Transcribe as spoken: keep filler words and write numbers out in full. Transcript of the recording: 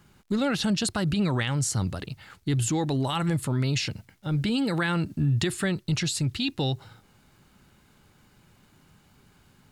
We learn a ton just by being around somebody. We absorb a lot of information. Um, being around different, interesting people